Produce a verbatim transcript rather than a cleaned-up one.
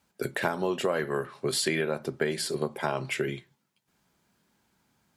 The camel-driver was seated at the base of a palm tree.